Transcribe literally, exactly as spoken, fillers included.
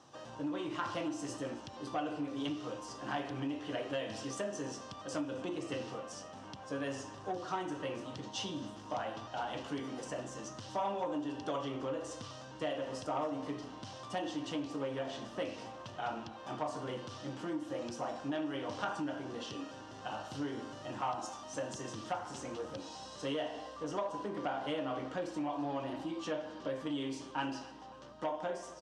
And the way you hack any system is by looking at the inputs and how you can manipulate those. Your sensors are some of the biggest inputs. So there's all kinds of things that you could achieve by uh, improving the sensors. Far more than just dodging bullets, Daredevil style, you could potentially change the way you actually think um, and possibly improve things like memory or pattern recognition uh, through enhanced sensors and practicing with them. So yeah, there's a lot to think about here, and I'll be posting a lot more in the future, both videos and blog posts.